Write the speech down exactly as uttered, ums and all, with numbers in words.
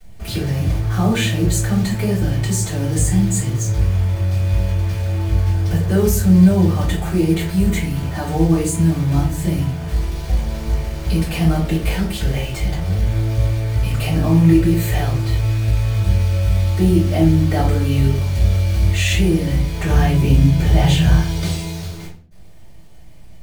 How shapes come together to stir the senses. But those who know how to create beauty have always known one thing. It cannot be calculated. It can only be felt. B M W, sheer driving pleasure.